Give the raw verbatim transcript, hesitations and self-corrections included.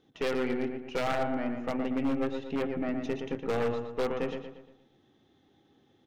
Terry Tyrman from the University of Manchester Girls protest